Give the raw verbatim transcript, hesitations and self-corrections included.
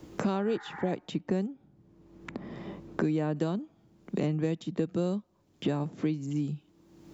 Karaage Fried Chicken, Gyudon, and Vegetable Jalfrezi.